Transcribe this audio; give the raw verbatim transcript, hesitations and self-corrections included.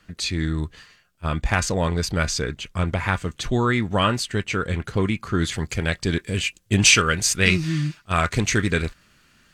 to um, pass along this message on behalf of Tori, Ron Stritcher, and Cody Cruz from Connected Insurance. They mm-hmm. uh, contributed a